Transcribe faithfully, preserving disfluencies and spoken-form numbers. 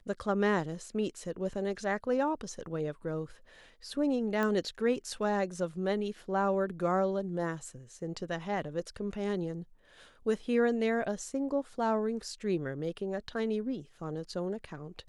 The clematis meets it with an exactly opposite way of growth, swinging down its great swags of many-flowered garland masses into the head of its companion, with here and there a single flowering streamer making a tiny wreath on its own account,